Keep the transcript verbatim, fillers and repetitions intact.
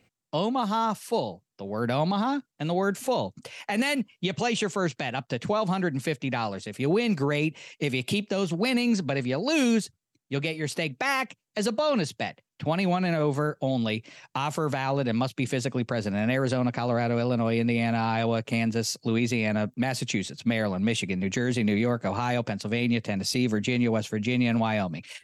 Omaha full, the word Omaha and the word full. And then you place your first bet up to one thousand two hundred fifty dollars. If you win, great. If you keep those winnings, but if you lose, you'll get your stake back as a bonus bet. twenty-one and over only. Offer valid and must be physically present in Arizona, Colorado, Illinois, Indiana, Iowa, Kansas, Louisiana, Massachusetts, Maryland, Michigan, New Jersey, New York, Ohio, Pennsylvania, Tennessee, Virginia, West Virginia, and Wyoming.